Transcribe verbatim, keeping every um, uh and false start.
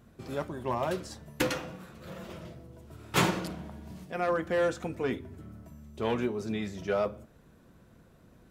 The upper glides. And our repair is complete. Told you it was an easy job.